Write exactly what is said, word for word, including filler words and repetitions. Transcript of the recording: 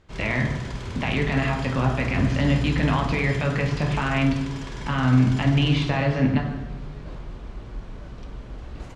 there that you're going to have to go up against. And if you can alter your focus to find um, a niche that isn't